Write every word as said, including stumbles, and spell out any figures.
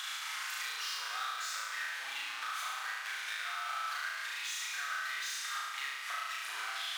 El solars també acull una fauna invertebrada característica d'aquest ambient particular.